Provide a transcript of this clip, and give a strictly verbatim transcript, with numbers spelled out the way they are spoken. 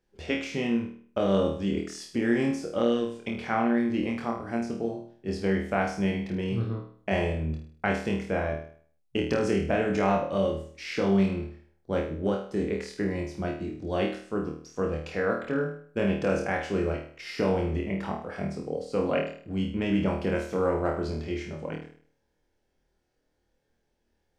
depiction of the experience of encountering the incomprehensible is very fascinating to me. Mm-hmm. And I think that it does a better job of showing like what the experience might be like for the for the character than it does actually like showing the incomprehensible. So like we maybe don't get a thorough representation of like